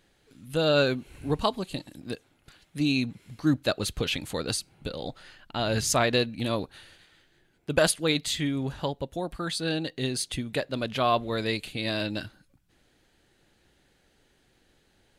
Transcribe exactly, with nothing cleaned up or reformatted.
The Republican, the, the group that was pushing for this bill, uh, cited, you know, the best way to help a poor person is to get them a job where they can